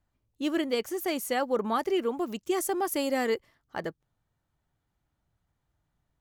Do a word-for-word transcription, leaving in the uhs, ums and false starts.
இவர் இந்த எக்சர்சைஸ ஒரு மாதிரி ரொம்ப வித்தியாசமா செய்றாரு, அத